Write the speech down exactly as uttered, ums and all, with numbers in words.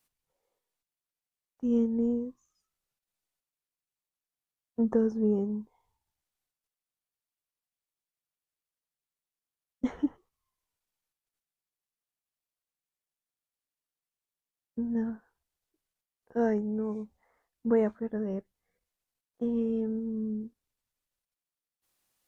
Tienes dos bien. No, ay no, voy a perder. Em,